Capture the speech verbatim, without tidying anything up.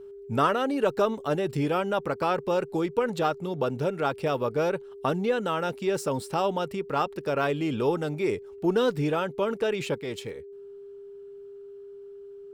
નાણાંની રકમ અને ધિરાણના પ્રકાર પર કોઈપણ જાતનું બંધન રાખ્યા વગર અન્ય નાણાકીય સંસ્થાઓમાંથી પ્રાપ્ત કરાયેલી લોન અંગે પુનઃધિરાણ પણ કરી શકે છે.